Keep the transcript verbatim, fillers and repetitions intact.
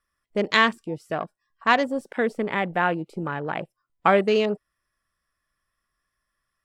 Then ask yourself, how does this person add value to my life? Are they in